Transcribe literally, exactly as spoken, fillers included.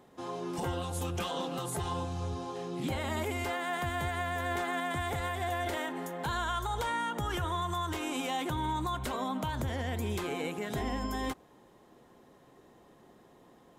Polso doloso yeah yeah alola mo yono liya yono tombaleri yegelen